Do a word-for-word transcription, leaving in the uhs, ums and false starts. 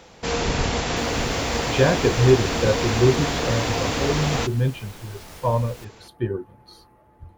Jack admitted that the movie added a whole new dimension to his fauna experience.